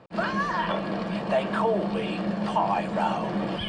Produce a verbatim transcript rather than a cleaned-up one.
They call me Pyro.